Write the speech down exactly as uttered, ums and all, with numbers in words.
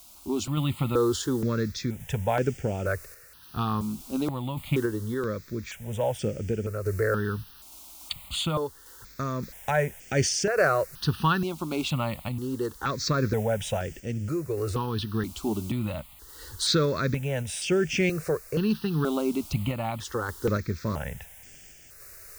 It was really for those who wanted to, to buy the product. Um, and they were located in Europe, which was also a bit of another barrier. So um, I, I set out to find the information I, I needed outside of their website, and Google is always a great tool to do that. So I began searching for anything related to Get Abstract that I could find.